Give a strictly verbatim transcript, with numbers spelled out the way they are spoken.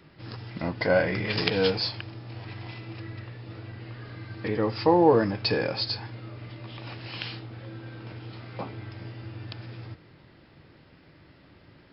Okay, it is eight oh four in the test.